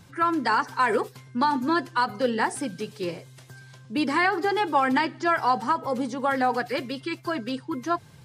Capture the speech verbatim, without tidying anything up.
বিক্ৰম দাস আৰু মহম্মদ আব্দুল্লাহ সিদ্দিকীয়ে। বিধায়কজনে বৰ্ণাঢ্যৰ অভাৱ অভিযোগৰ লগতে বিশেষকৈ বিশুদ্ধ